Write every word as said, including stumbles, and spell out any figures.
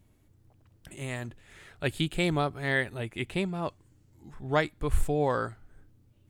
And like he came up here, like it came out right before